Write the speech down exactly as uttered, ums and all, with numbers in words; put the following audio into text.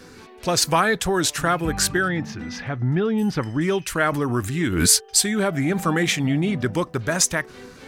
Plus, Viator's travel experiences have millions of real traveler reviews, so you have the information you need to book the best activities.